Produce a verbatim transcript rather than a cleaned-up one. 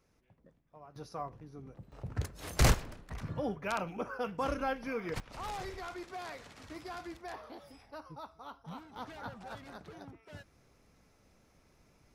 Oh, I just saw him. He's in the... Oh, got him. Butter Knife Junior Oh, he got me back. He got me back.